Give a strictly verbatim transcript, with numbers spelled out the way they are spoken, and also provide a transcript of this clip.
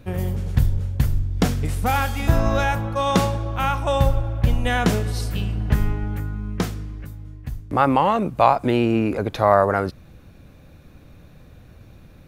If I do echo, I hope you never see. My mom bought me a guitar when I was